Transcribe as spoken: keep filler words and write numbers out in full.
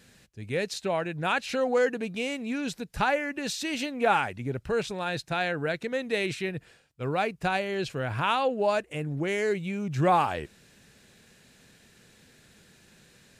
To get started, not sure where to begin? Use the Tire Decision Guide to get a personalized tire recommendation, the right tires for how, what, and where you drive.